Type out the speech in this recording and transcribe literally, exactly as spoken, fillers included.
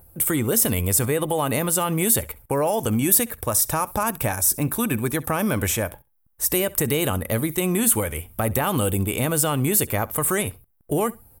Free listening is available on Amazon Music for all the music plus top podcasts included with your Prime membership. Stay up to date on everything newsworthy by downloading the Amazon Music app for free or